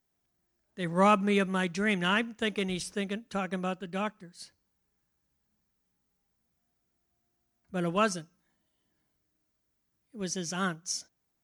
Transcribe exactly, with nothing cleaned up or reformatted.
They robbed me of my dream. Now, I'm thinking he's thinking, talking about the doctors. But it wasn't. It was his aunts.